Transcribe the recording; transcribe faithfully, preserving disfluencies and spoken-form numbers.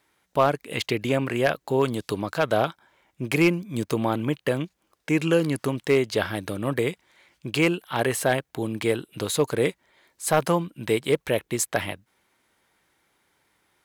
Park stadium ᱨᱮᱭᱟᱜ ᱠᱚ ᱧᱩᱛᱩᱢ ᱟᱠᱟᱫᱟ ᱜᱨᱤᱱ ᱧᱩᱛᱩᱢᱟᱱ ᱢᱤᱫᱴᱟᱝ ᱛᱤᱨᱞᱟᱹ ᱧᱩᱛᱩᱢᱛᱮ, ᱡᱟᱦᱟᱸᱭ ᱫᱚ ᱱᱚᱰᱮ ᱜᱮᱞ ᱟᱨᱮᱥᱟᱭ ᱯᱩᱱ ᱜᱮᱞ ᱫᱚᱥᱚᱠ ᱨᱮ ᱥᱟᱫᱚᱢ ᱫᱮᱡ ᱮ ᱯᱨᱮᱠᱴᱤᱥ ᱛᱟᱦᱮᱸᱫ ᱾